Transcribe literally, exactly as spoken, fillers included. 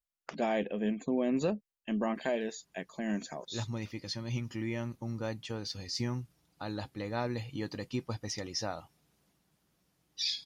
died of influenza and bronchitis at Clarence House. Las modificaciones incluían un gancho de sujeción, alas plegables y otro equipo especializado.